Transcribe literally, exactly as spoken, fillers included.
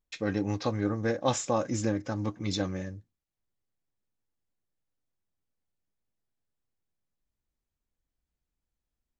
Hiç böyle unutamıyorum ve asla izlemekten bıkmayacağım yani.